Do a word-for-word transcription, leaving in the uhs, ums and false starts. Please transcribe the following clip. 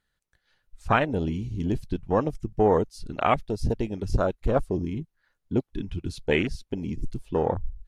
Finally he lifted one of the boards and after setting it aside carefully, looked into the space beneath the floor.